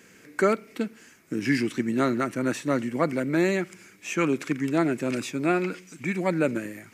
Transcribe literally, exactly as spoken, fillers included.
Cotte, juge au tribunal international du droit de la mer, sur le tribunal international du droit de la mer.